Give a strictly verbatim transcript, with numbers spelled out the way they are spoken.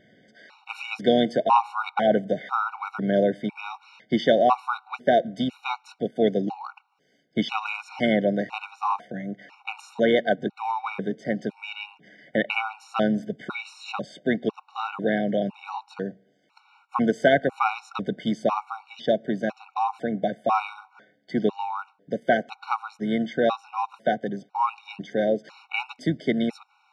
If he is going to offer it out of the herd, whether male or female, he shall offer it without defect before the Lord. He shall lay his hand on the head of his offering, and slay it at the doorway of the tent of meeting, and Aaron's sons, the priests, shall sprinkle the blood around on the altar. From the sacrifice of the peace offering he shall present an offering by fire to the Lord, the fat that covers the entrails, and all the fat that is on the entrails, and the two kidneys